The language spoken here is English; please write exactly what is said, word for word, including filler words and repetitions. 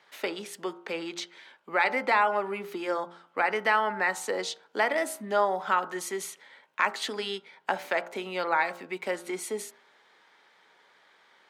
Facebook page. Write it down a review, write it down a message. Let us know how this is actually affecting your life, because this is